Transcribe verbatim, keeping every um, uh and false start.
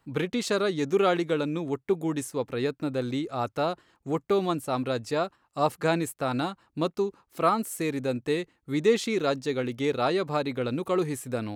ಬ್ರಿಟಿಷರ ಎದುರಾಳಿಗಳನ್ನು ಒಟ್ಟುಗೂಡಿಸುವ ಪ್ರಯತ್ನದಲ್ಲಿ ಆತ ಒಟ್ಟೋಮನ್ ಸಾಮ್ರಾಜ್ಯ, ಅಫ್ಘಾನಿಸ್ತಾನ ಮತ್ತು ಫ್ರಾನ್ಸ್ ಸೇರಿದಂತೆ ವಿದೇಶಿ ರಾಜ್ಯಗಳಿಗೆ ರಾಯಭಾರಿಗಳನ್ನು ಕಳುಹಿಸಿದನು.